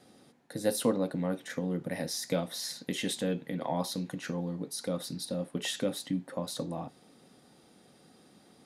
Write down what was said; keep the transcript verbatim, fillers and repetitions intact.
because that's sort of like a Mario controller, but it has scuffs. It's just a, an awesome controller with scuffs and stuff, which scuffs do cost a lot.